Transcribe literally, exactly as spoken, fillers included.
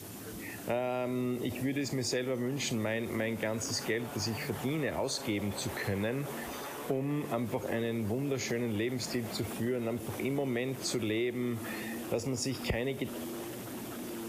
Ähm, ich würde es mir selber wünschen, mein, mein ganzes Geld, das ich verdiene, ausgeben zu können, um einfach einen wunderschönen Lebensstil zu führen, einfach im Moment zu leben, dass man sich keine Gedanken